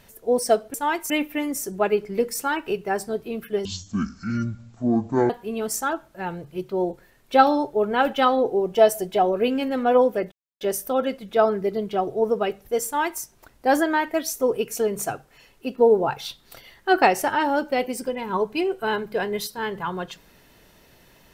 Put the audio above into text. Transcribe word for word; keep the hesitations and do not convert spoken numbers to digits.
Also, besides reference what it looks like, it does not influence the end product in your soap. Um, it will gel or no gel, or just a gel ring in the middle that just started to gel and didn't gel all the way to the sides. Doesn't matter, still excellent soap. It will wash. Okay, so I hope that is going to help you um, to understand how much